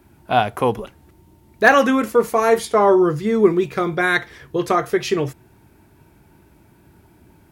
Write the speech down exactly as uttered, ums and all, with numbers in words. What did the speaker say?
uh, Koblin. That'll do it for Five Star Review. When we come back, we'll talk fictional